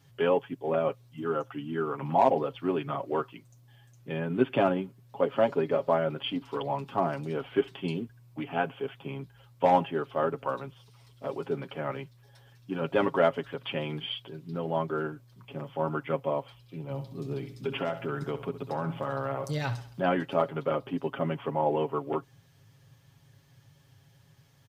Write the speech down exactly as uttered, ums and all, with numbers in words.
bail people out year after year on a model that's really not working. And this county, quite frankly, got by on the cheap for a long time. We have fifteen, we had fifteen volunteer fire departments uh, within the county. You know, demographics have changed. No longer can a farmer jump off, you know, the, the tractor and go put the barn fire out. Yeah. Now you're talking about people coming from all over, work